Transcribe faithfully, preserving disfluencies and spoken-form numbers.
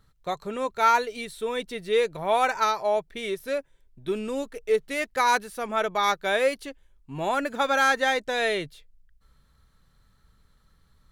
कखनो काल ई सोचि जे घर आ ऑफिस दुनूक एतेक काज सम्हारबाक अछि, मन घबरा जाइत अछि।